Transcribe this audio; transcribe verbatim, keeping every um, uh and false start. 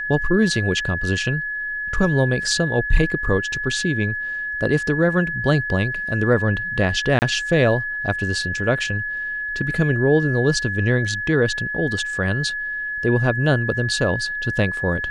While perusing which composition, Twemlow makes some opaque approach to perceiving that if the Reverend blank blank and the Reverend dash dash fail, after this introduction, to become enrolled in the list of Veneering's dearest and oldest friends, they will have none but themselves to thank for it.